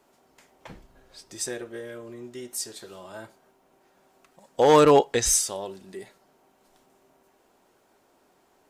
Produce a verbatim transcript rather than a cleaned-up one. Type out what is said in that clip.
Se ti serve un indizio ce l'ho, eh. Oro e soldi.